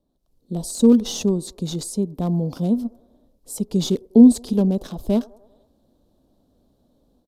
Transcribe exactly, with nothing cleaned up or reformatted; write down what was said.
La seule chose que je sais dans mon rêve, c'est que j'ai onze kilomètres à faire